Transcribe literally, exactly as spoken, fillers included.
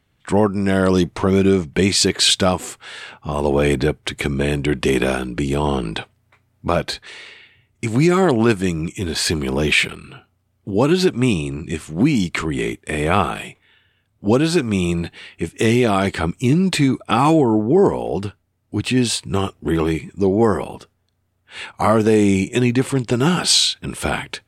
extraordinarily primitive, basic stuff, all the way up to Commander Data and beyond. But if we are living in a simulation, what does it mean if we create A I? What does it mean if A I come into our world, which is not really the world? Are they any different than us, in fact?